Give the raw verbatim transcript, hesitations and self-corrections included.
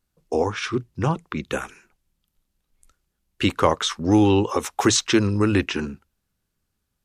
or should not be done. Peacock's rule of Christian religion